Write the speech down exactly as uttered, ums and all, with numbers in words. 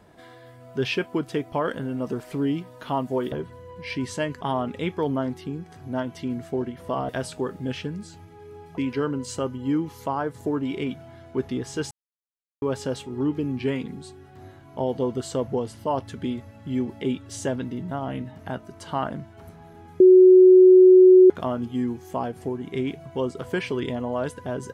The ship would take part in another three convoy. She sank on April nineteenth, nineteen forty-five, escort missions. The German sub U five forty-eight with the assistance of U S S Reuben James, although the sub was thought to be U eight seventy-nine at the time. On U five forty-eight was officially analyzed as